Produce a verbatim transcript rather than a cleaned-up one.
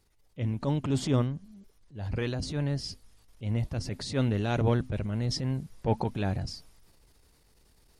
En conclusión, las relaciones en esta sección del árbol permanecen poco claras.